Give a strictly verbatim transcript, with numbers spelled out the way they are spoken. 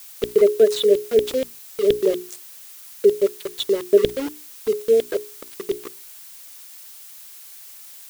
Is it a question of purchase? It is not. Is it a question of living? It is a